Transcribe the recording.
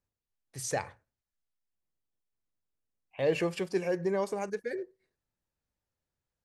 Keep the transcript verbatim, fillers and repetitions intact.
في الساعه. حلو، شوف شفت الح- الدنيا واصله لحد فين.